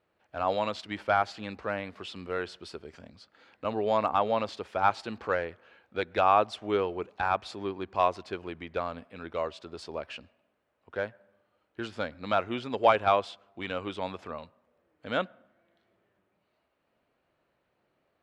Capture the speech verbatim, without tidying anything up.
And I want us to be fasting and praying for some very specific things. Number one, I want us to fast and pray that God's will would absolutely, positively be done in regards to this election. Okay? Here's the thing. No matter who's in the White House, we know who's on the throne. Amen?